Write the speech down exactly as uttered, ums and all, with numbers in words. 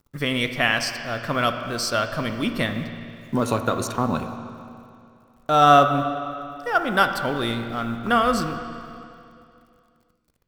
VaniaCast uh, coming up this uh, coming weekend. Most like that was timely. Um, yeah, I mean, not totally. On, no, it wasn't.